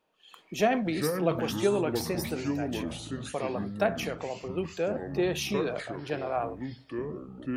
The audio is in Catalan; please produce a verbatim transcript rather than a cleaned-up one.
Ja hem vist la qüestió de l'excés d'habitatge, però l'habitatge com a producte té eixida, en general.